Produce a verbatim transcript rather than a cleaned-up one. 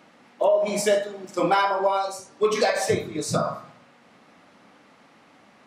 All he said to, to Mama was, what you got to say for yourself?